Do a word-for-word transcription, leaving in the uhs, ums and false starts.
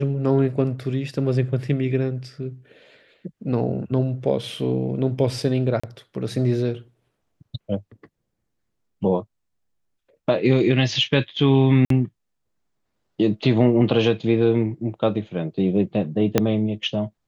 não enquanto turista, mas enquanto imigrante, não, não posso, não posso ser ingrato, por assim dizer. É, boa. Pá, eu, eu nesse aspecto hum, eu tive um, um trajeto de vida um, um bocado diferente e daí, ta- daí também a minha questão.